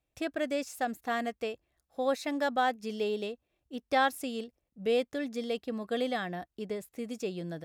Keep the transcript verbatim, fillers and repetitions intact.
മധ്യപ്രദേശ് സംസ്ഥാനത്തെ ഹോഷംഗബാദ് ജില്ലയിലെ ഇറ്റാർസിയിൽ ബേതുൽ ജില്ലയ്ക്ക് മുകളിലാണ് ഇത് സ്ഥിതി ചെയ്യുന്നത്.